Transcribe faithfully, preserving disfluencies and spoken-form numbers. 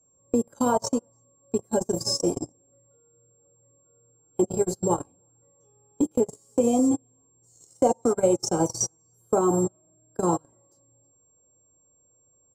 Because he, because of sin. And here's why. Because sin separates us from God.